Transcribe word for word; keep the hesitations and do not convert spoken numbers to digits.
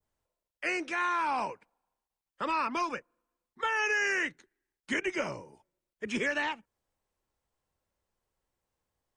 Ink out! Come on, move it! Medic! Good to go. Did you hear that?